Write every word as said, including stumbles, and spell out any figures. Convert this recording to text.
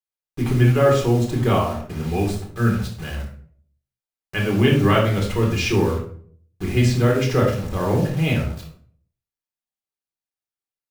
we committed our souls to God in the most earnest manner. And the wind driving us toward the shore, we hastened our destruction with our own hands.